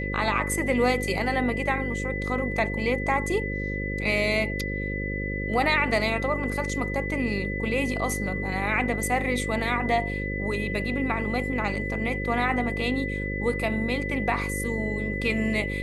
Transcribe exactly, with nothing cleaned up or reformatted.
على عكس دلوقتي انا لما جيت اعمل مشروع التخرج بتاع الكليه بتاعتي، آه وانا قاعده، انا يعتبر ما دخلتش مكتبه الكليه دي اصلا، انا قاعده بسرش وانا قاعده وبجيب المعلومات من على الانترنت وانا قاعده مكاني، وكملت البحث ويمكن